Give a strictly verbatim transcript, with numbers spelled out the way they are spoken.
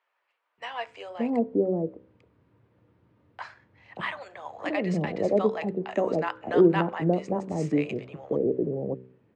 Now I feel like Now I feel like I don't know. I Like I don't just I know. just Like I felt just, like I just it felt was like not it not was not not my not business not to my save business to anyone. save anyone.